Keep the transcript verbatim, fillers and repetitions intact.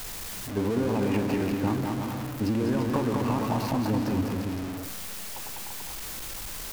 Le voleur avait jeté le pain, mais il avait encore le bras ensanglanté.